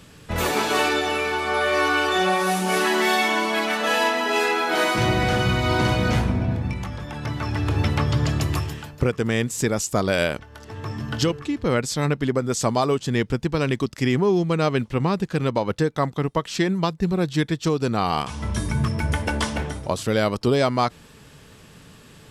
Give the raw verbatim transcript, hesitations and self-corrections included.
ප්‍රථමයෙන් සිරස්තල ජොබ්කීප වැඩසටහන පිළිබඳ සමාලෝචනයේ ප්‍රතිඵල නිකුත් කිරීම ඌමනාවෙන් ප්‍රමාද කරන බවට කම්කරු පක්ෂයෙන් මධ්‍යම රජයට චෝදනා. ඔස්ට්‍රේලියාව තුළ යමක්